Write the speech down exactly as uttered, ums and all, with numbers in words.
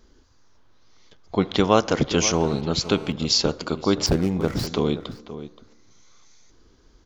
культиватор тяжелый на сто пятьдесят какой цилиндр стоит